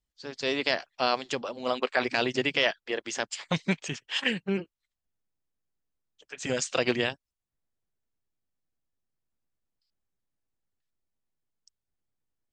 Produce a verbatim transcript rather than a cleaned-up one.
So- Jadi kayak eh, mencoba mengulang berkali-kali. Jadi kayak biar bisa itu sih mas struggle-nya.